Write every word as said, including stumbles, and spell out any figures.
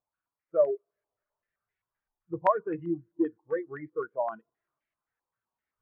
So the part that he did great research on